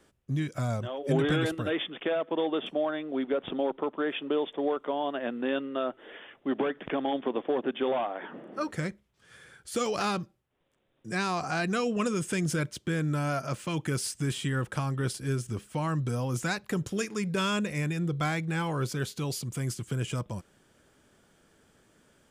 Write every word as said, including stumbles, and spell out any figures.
New, uh, no, we're in the nation's capital this morning. We've got some more appropriation bills to work on, and then uh, we break to come home for the fourth of July. Okay. So um, now I know one of the things that's been uh, a focus this year of Congress is the Farm Bill. Is that completely done and in the bag now, or is there still some things to finish up on?